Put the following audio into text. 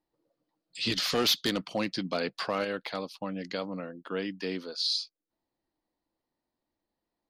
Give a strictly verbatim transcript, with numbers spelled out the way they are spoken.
He had first been appointed by prior California Governor Gray Davis.